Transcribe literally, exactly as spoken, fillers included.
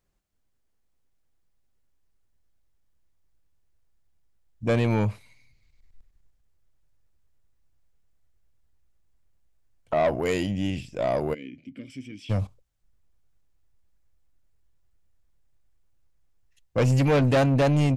Dernier mot. Ah ouais, il est... Ah ouais, t'es corsé, c'est le sien. Vas-y, dis-moi le dernier, dernier,